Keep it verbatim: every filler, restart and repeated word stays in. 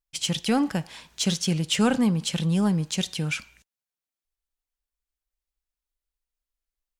чертенка чертили черными чернилами чертеж.